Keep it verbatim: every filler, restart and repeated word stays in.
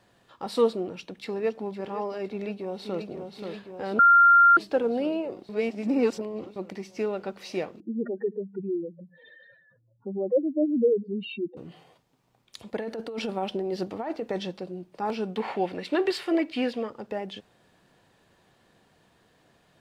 осознанно, чтобы человек выбирал религию осознанно. С другой стороны, религию покрестила как все, как это принято. Вот, это тоже дает защиту. Про это тоже важно не забывать, опять же, это та же духовность, но без фанатизма, опять же.